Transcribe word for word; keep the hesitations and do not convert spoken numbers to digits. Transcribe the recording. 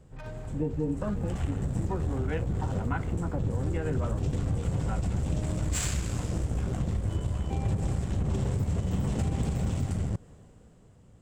Desde entonces su objetivo es volver a la máxima categoría del baloncesto profesional.